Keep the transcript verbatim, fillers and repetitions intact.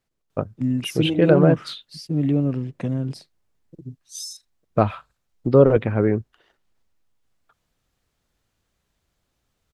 طيب، مش مشكلة، السيميليونر ماتش. السيميليونر كانالز. صح. دورك يا حبيبي.